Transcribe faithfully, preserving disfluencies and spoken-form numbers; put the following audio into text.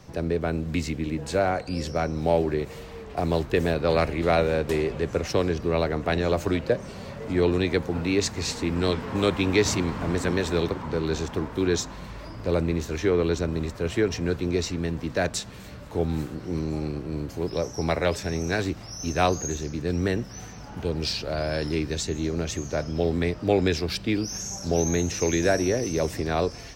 També van visibilitzar i es van moure amb el tema de l'arribada de, de persones durant la campanya de la fruita. Jo l'únic que puc dir és que si no, no tinguéssim, a més a més de, de les estructures de l'administració o de les administracions, si no tinguéssim entitats com, com Arrel Sant Ignasi i d'altres, evidentment, doncs eh, Lleida seria una ciutat molt, me, molt més hostil, molt menys solidària i al final